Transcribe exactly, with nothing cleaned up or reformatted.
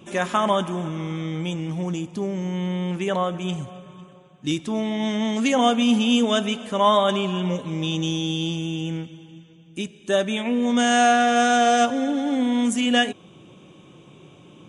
حرج منه لتنذر به لتنذر به وذكرى للمؤمنين اتبعوا ما أنزل